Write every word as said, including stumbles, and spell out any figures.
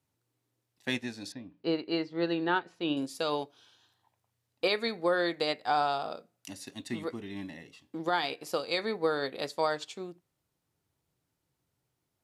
Faith isn't seen. It is really not seen. So every word that uh, That's until you put it into action. Right. So every word, as far as truth,